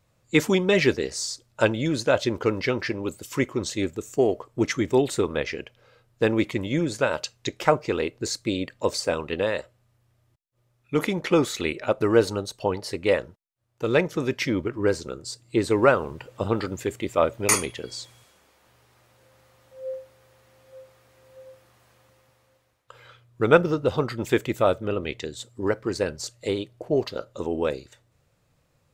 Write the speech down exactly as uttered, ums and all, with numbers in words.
If we measure this and use that in conjunction with the frequency of the fork, which we've also measured, then we can use that to calculate the speed of sound in air. Looking closely at the resonance points again, the length of the tube at resonance is around one hundred fifty-five millimeters. Remember that the one hundred fifty-five millimeters represents a quarter of a wave.